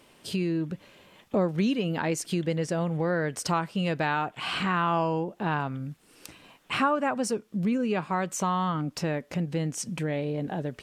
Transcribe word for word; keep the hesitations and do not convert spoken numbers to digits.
Cube, or reading Ice Cube in his own words, talking about how um, how that was a, really a hard song to convince Dre and other